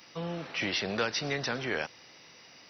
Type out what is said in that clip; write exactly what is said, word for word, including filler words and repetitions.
举行的青年讲解